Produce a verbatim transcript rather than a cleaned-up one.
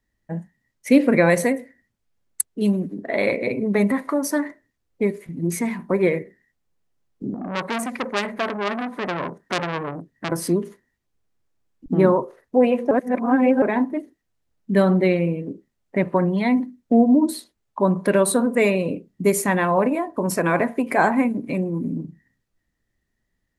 Sí, porque a veces in- eh, inventas cosas que dices, oye, no piensas que puede estar bueno, pero, pero, pero sí. Mm. Yo fui a hacer unos restaurantes donde te ponían hummus con trozos de, de zanahoria, con zanahorias picadas en, en,